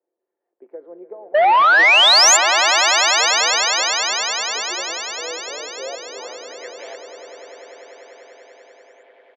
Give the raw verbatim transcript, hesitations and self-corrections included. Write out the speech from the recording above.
Because when you go home,